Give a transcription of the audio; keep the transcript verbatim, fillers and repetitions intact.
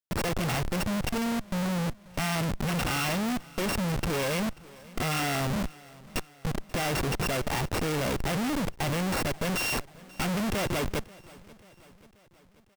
like when I first moved here, um, when I first moved here, um, guys, it's like actually like, I don't know if everyone's like this, I'm gonna get like the